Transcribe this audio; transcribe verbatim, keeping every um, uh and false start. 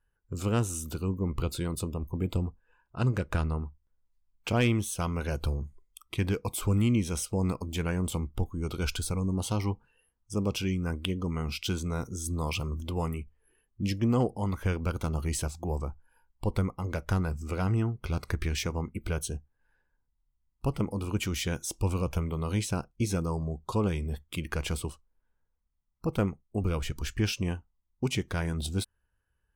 wraz z drugą pracującą tam kobietą, Anga Khaną, Chaim Sam-Retą. Kiedy odsłonili zasłonę oddzielającą pokój od reszty salonu masażu, zobaczyli nagiego mężczyznę z nożem w dłoni. Dźgnął on Herberta Norrisa w głowę, potem Anga Khanę w ramię, klatkę piersiową i plecy. Potem odwrócił się z powrotem do Norrisa i zadał mu kolejnych kilka ciosów. Potem ubrał się pośpiesznie, uciekając wys...